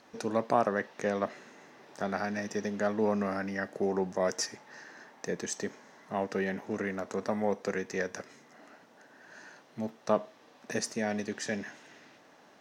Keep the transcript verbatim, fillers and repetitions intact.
tulla parvekkeella. Täällähän ei tietenkään luonnonääniä kuulu, paitsi tietysti autojen hurina tuota moottoritietä. Mutta testiäänityksen